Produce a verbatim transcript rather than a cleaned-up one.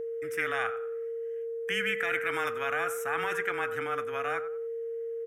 TV కార్యక్రమాల ద్వారా, సామాజిక మాధ్యమాల ద్వారా